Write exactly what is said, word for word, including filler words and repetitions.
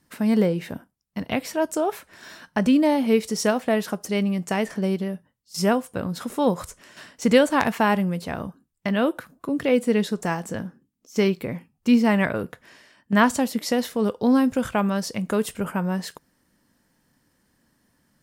van je leven. En extra tof, Adine heeft de zelfleiderschaptraining een tijd geleden zelf bij ons gevolgd. Ze deelt haar ervaring met jou. En ook concrete resultaten. Zeker, die zijn er ook. Naast haar succesvolle online programma's en coachprogramma's